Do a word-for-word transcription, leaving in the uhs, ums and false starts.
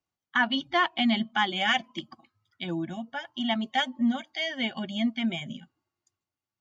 Habita en el paleártico: Europa y la mitad norte de Oriente Medio.